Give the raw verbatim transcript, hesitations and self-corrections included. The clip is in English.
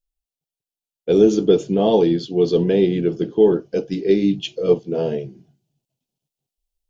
Elizabeth Knollys was a maid of the court at the age of nine.